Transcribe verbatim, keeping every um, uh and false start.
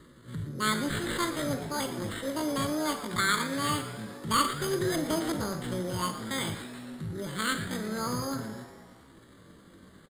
Now this is something important. See the menu at the bottom there? That's going to be invisible to you at first. You have to roll